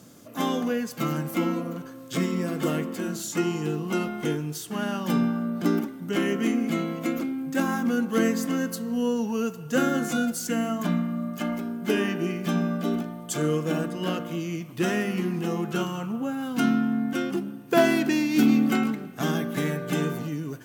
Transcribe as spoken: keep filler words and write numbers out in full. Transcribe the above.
Always pine for, gee, I'd like to see you looking swell, baby. Diamond bracelets Woolworth doesn't sell, baby. Till that lucky day you know darn well.